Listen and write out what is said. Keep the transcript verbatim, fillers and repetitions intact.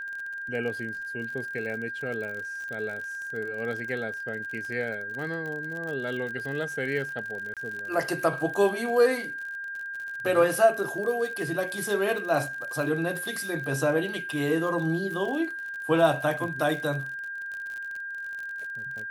de los insultos que le han hecho a las, a las, eh, ahora sí que las franquicias, bueno, no, la, lo que son las series japonesas. La, la que tampoco vi, güey, pero esa, te juro, güey, que sí la quise ver, la, salió en Netflix, la empecé a ver y me quedé dormido, güey, fue la Attack on Titan. Attack